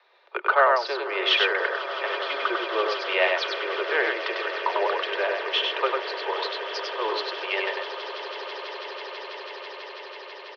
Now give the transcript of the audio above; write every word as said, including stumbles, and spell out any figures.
But Carl soon reassured her, and a few good blows of the axe revealed a very different core to that which Teufelsbürst was supposed to be in it.